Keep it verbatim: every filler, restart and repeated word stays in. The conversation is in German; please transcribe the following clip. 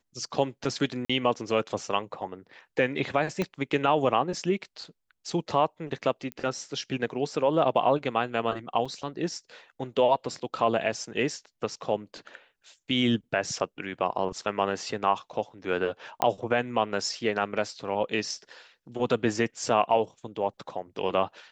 das kommt, das würde niemals an so etwas rankommen. Denn ich weiß nicht, wie genau woran es liegt. Zutaten, ich glaube, die, das, das spielt eine große Rolle, aber allgemein, wenn man im Ausland ist und dort das lokale Essen isst, das kommt viel besser drüber, als wenn man es hier nachkochen würde. Auch wenn man es hier in einem Restaurant isst, wo der Besitzer auch von dort kommt, oder?